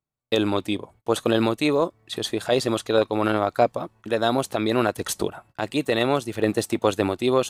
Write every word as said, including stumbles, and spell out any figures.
el motivo. Pues con el motivo, si os fijáis, hemos creado como una nueva capa y le damos también una textura. Aquí tenemos diferentes tipos de motivos